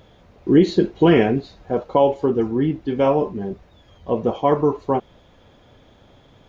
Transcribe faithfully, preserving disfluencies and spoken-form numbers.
Recent plans have called for the redevelopment of the harbourfront.